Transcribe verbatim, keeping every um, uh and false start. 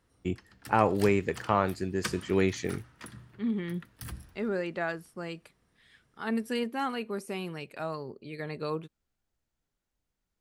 outweigh the cons in this situation. Mm-hmm. It really does. Like, honestly, it's not like we're saying like, oh, you're gonna go to